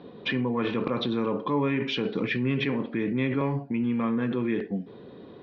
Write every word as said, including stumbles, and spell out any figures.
przyjmować do pracy zarobkowej przed osiągnięciem odpowiedniego minimalnego wieku.